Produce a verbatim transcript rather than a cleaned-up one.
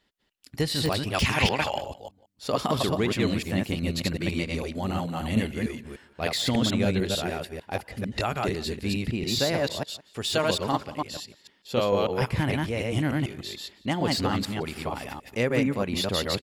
This is like a cattle call. So I was originally thinking it's going to be maybe a one-on-one interview, like so many others I've, I've conducted as a V P of sales for several companies. So I kind of get interviews. Now it's nine forty-five. Everybody starts